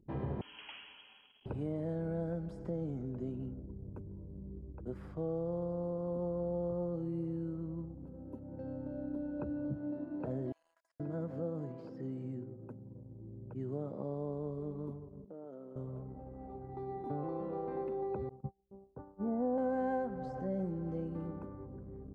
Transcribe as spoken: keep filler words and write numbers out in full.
Here I'm standing before you. I lift my voice to you. You are all. Here I'm standing